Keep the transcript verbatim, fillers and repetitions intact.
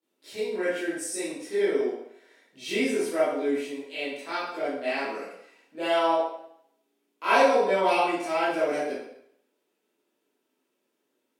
King Richard, Sing two, Jesus Revolution, and Top Gun Maverick. Now, I don't know how many times I would have to